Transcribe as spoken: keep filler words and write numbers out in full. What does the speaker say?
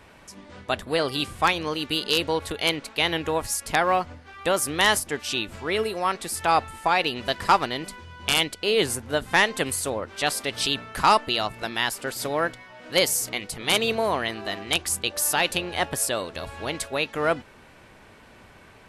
But will he finally be able to end Ganondorf's terror? Does Master Chief really want to stop fighting the Covenant? And is the Phantom Sword just a cheap copy of the Master Sword? This and many more in the next exciting episode of Wind Waker.